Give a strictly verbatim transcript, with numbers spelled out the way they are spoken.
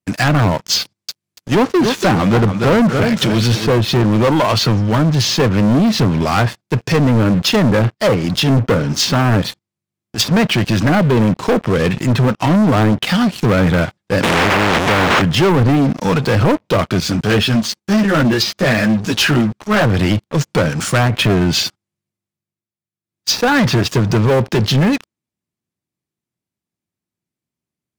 in adults. The authors found that a burn fracture was associated with a loss of one to seven years of life, depending on gender, age, and burn site. This metric has now been incorporated into an online calculator that measures bone fragility in order to help doctors and patients better understand the true gravity of burn fractures. Scientists have developed a genetic